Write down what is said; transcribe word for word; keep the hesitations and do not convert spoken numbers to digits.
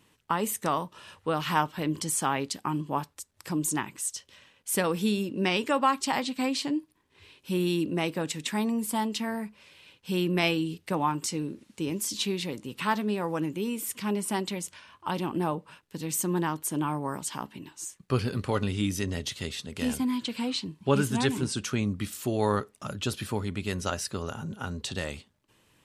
iSkull will help him decide on what comes next. So he may go back to education. He may go to a training centre. He may go on to the institute or the academy or one of these kind of centres. I don't know, but there's someone else in our world helping us. But importantly, he's in education again. He's in education. What he's is the learning. difference between before, uh, just before he begins iSkull and, and today?